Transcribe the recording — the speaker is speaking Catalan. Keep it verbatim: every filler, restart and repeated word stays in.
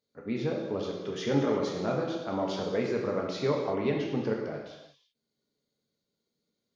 Revisa les actuacions relacionades amb els serveis de prevenció aliens contractats.